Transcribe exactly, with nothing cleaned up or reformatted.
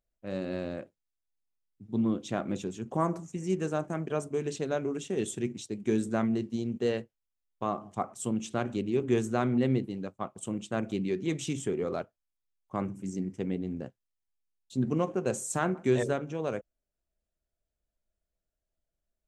Ee, bunu şey yapmaya çalışıyor. Kuantum fiziği de zaten biraz böyle şeylerle uğraşıyor ya, sürekli işte gözlemlediğinde farklı sonuçlar geliyor, gözlemlemediğinde farklı sonuçlar geliyor diye bir şey söylüyorlar kuantum fiziğinin temelinde. Şimdi bu noktada sen gözlemci olarak